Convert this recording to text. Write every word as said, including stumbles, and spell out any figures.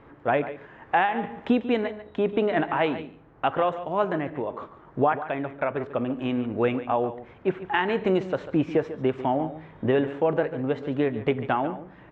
right? And keeping, keeping an eye across all the network, what kind of traffic is coming in, going out. If anything is suspicious they found, they will further investigate, dig down,